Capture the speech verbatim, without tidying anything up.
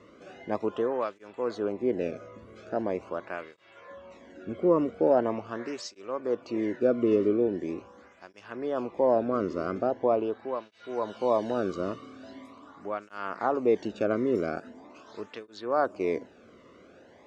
na kuteua viongozi wengine kama ifuatavyo. Mkuu wa mkoa na mhandisi Robert Gabriel Lumbi amehamia mkoa wa Mwanza, ambapo aliyekuwa mkuu wa mkoa wa Mwanza Bwana Albert Chalamila uteuzi wake